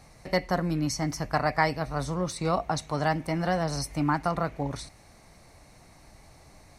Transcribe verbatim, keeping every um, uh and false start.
Aquest termini sense que recaiga resolució es podrà entendre desestimat el recurs.